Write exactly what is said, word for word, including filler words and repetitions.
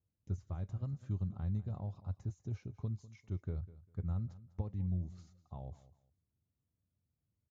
Des Weiteren führen einige auch artistische Kunststücke, genannt Body Moves, auf.